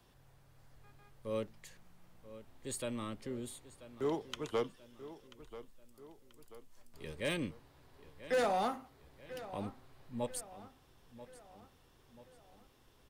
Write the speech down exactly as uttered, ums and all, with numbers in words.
Gut. Gut. Bis dann mal. Tschüss. Bis dann mal. Jo, bis dann. Jo, bis dann. Jo, bis dann. Jürgen. Ja. Ja. Mobs. Mobs. Mobs.